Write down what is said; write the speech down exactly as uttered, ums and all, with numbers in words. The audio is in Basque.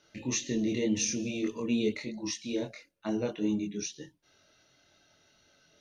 ikusten diren zubi horiek guztiak aldatu egin dituzte.